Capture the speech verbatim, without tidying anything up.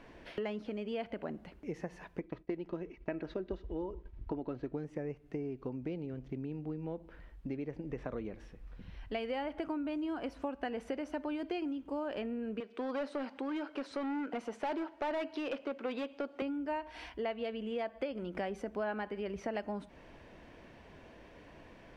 la ingeniería de este puente. ¿Esos aspectos técnicos están resueltos o como consecuencia de este convenio entre Minbu y M O P debieran desarrollarse? La idea de este convenio es fortalecer ese apoyo técnico en virtud de esos estudios que son necesarios para que este proyecto tenga la viabilidad técnica y se pueda materializar la construcción.